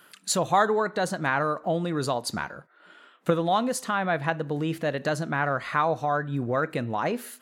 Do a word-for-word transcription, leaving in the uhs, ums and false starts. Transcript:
So hard work doesn't matter, only results matter. For the longest time, I've had the belief that it doesn't matter how hard you work in life,